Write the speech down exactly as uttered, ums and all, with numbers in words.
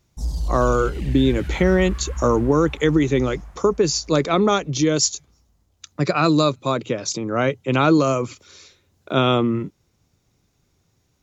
our being a parent, our work, everything, like purpose. Like I'm not just like, I love podcasting, right? And I love, um,